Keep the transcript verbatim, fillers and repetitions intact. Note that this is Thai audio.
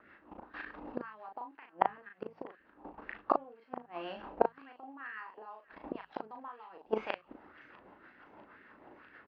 เราอะต้องแต่งหน้านานที่สุดก็รู้ใช่ไหมแล้วทำไมต้องมาแล้วเนี่ยคุณต้องมารออยู่ที่เซ็ต